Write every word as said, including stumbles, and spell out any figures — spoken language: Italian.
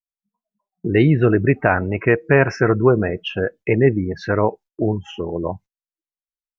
Le isole britanniche persero due match e ne vinsero un solo.